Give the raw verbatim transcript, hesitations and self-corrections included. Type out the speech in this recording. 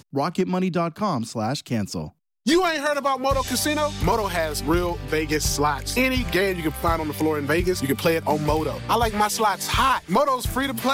rocketmoney.com slash cancel. You ain't heard about Moto Casino? Moto has real Vegas slots. Any game you can find on the floor in Vegas, you can play it on Moto. I like my slots hot. Moto's free to play.